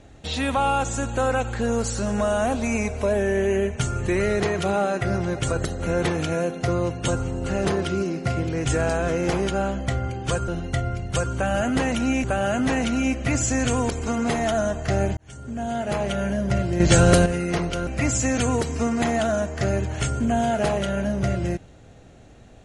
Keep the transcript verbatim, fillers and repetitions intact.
विश्वास तो रख उस माली पर, तेरे भाग में पत्थर है तो पत्थर भी खिल जाएगा। पता पता नहीं पता नहीं किस रूप में आकर नारायण मिल जाएगा, किस रूप में आकर नारायण मिल